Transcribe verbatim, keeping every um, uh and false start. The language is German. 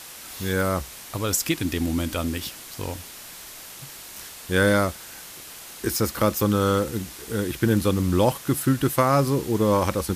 Ja. Aber es geht in dem Moment dann nicht. So. Ja, ja. Ist das gerade so eine, äh, ich bin in so einem Loch gefühlte Phase oder hat das mit